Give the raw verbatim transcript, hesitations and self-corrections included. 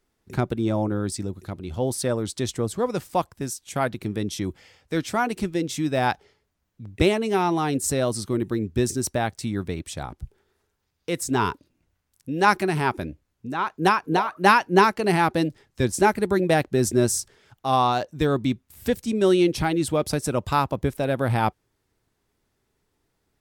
company owners, e-liquid company wholesalers, distros, whoever the fuck this tried to convince you. They're trying to convince you that banning online sales is going to bring business back to your vape shop. It's not. Not going to happen. Not, not, not, not, not going to happen. That's not going to bring back business. Uh, there will be fifty million Chinese websites that'll pop up if that ever happens.